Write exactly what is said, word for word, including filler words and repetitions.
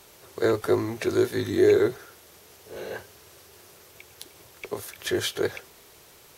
Welcome to the video uh, of just a